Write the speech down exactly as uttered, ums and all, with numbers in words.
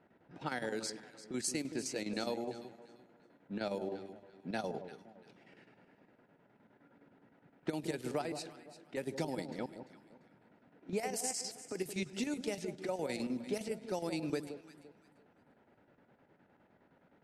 umpires who seem to say no, no, no. Don't get it right, get it going. Yes, but if you do get it going, get it going with